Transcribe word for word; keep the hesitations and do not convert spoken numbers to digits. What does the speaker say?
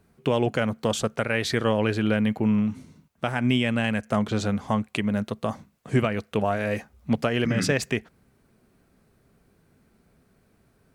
tuo lukenut tuossa, että Rei Zero oli silleen niin kuin vähän niin ja näin, että onko se sen hankkiminen tota, hyvä juttu vai ei. Mutta ilmeisesti mm.